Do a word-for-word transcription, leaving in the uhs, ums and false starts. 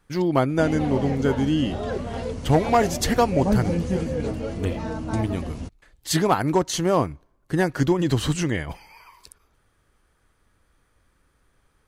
자주 만나는 노동자들이 정말 이제 체감 못하는 네, 국민연금. 지금 안 거치면 그냥 그 돈이 더 소중해요.